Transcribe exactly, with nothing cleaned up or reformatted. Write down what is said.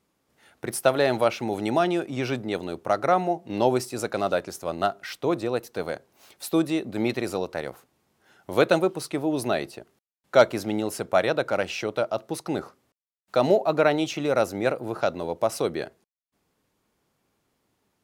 Представляем вашему вниманию ежедневную программу «Новости законодательства» на «Что делать ТВ». В студии Дмитрий Золотарев. В этом выпуске вы узнаете, как изменился порядок расчета отпускных, кому ограничили размер выходного пособия,